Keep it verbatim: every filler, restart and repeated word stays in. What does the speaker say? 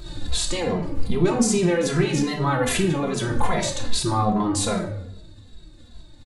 Still, you will see there is reason in my refusal of his request, smiled Monceux.